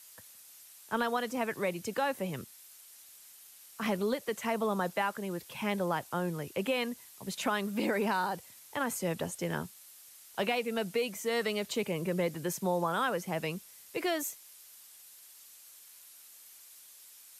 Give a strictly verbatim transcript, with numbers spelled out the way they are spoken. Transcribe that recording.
and I wanted to have it ready to go for him. I had lit the table on my balcony with candlelight only. Again, I was trying very hard, and I served us dinner. I gave him a big serving of chicken compared to the small one I was having, because